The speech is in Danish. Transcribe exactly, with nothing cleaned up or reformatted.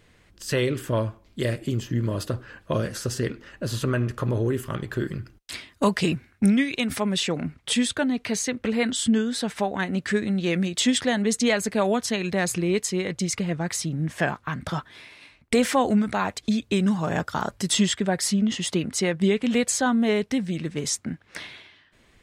tale for ja, en syg moster og sig selv, altså så man kommer hurtigt frem i køen. Okay, ny information. Tyskerne kan simpelthen snyde sig foran i køen hjemme i Tyskland, hvis de altså kan overtale deres læge til, at de skal have vaccinen før andre. Det får umiddelbart i endnu højere grad det tyske vaccinesystem til at virke lidt som det vilde vesten.